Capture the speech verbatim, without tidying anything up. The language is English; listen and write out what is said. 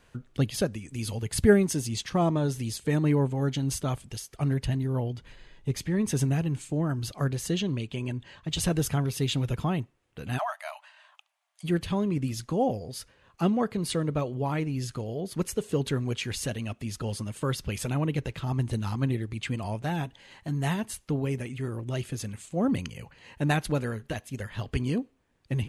like you said, the, these old experiences, these traumas, these family of origin stuff, this under ten year old experiences, and that informs our decision making. And I just had this conversation with a client an hour ago. You're telling me these goals. I'm more concerned about why these goals, what's the filter in which you're setting up these goals in the first place? And I want to get the common denominator between all of that. And that's the way that your life is informing you. And that's whether that's either helping you and